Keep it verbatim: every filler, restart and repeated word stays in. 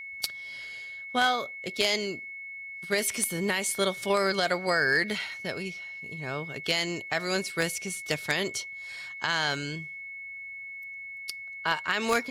Well, again, risk is a nice little four-letter word that we, you know, again, everyone's risk is different. Um, I'm working